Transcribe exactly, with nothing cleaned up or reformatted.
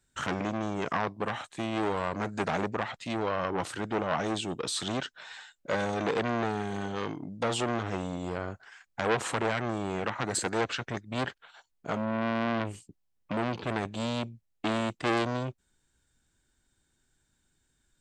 خليني اقعد براحتي وامدد عليه براحتي و- وافرده لو عايز ويبقى سرير. آه، لان ده اظن هي هيوفر يعني راحة جسدية بشكل كبير. أم، ممكن اجيب ايه تاني؟